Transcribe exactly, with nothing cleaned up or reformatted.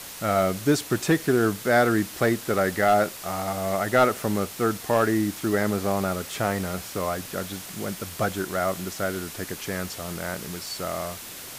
Uh, this particular battery plate that I got, uh, I got it from a third party through Amazon out of China, so I, I just went the budget route and decided to take a chance on that. It was uh,